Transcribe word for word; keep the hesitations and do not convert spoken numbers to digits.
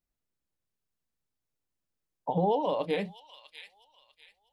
哦，OK，